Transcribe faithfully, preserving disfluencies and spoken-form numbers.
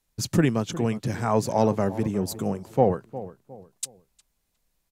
is pretty much going to house all of our videos going forward.